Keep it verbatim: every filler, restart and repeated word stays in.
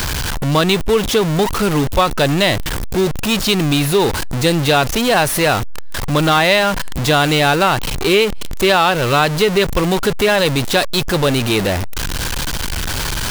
मणिपुर च मुक्ख रूपा कन्नै कुकी-चिन-मिज़ो जनजाति आसेआ मनाया जाने आह्‌ला एह् तेहार राज्य दे प्रमुख तेहारें बिच्चा इक बनी गेदा ऐ।